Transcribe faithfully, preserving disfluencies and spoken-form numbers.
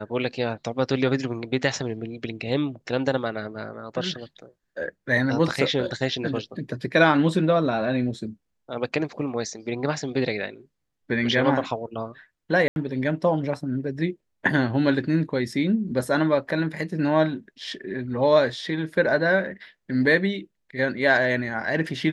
بقول لك ايه، طب تقول لي بيدرو بالانجليزي احسن من بلينجهام والكلام ده؟ انا ما انا ما ما اقدرش، ما يعني بص، اتخيلش ما اتخيلش النقاش ده. انت بتتكلم عن الموسم ده ولا على انهي موسم؟ انا بتكلم في كل المواسم، بلينجهام احسن من بدري يا جدعان، مش بلينجهام هنفضل ع- نحور لها. لا يا عم، بلينجهام طبعا مش احسن من بدري. هما الاثنين كويسين، بس انا بتكلم في حته ان هو الش- اللي هو شيل الفرقه ده. امبابي كان يعني عارف يشيل